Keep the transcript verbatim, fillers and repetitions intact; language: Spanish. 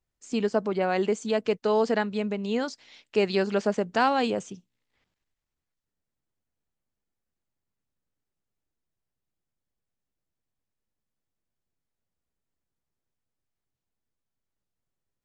Sí los apoyaba. Él decía que todos eran bienvenidos, que Dios los aceptaba y así.